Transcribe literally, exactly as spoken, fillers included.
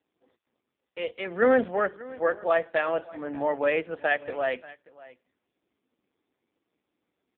it, it ruins work work life balance in more ways. The fact that like